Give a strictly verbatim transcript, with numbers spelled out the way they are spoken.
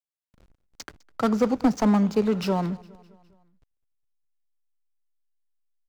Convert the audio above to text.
как зовут на самом деле джон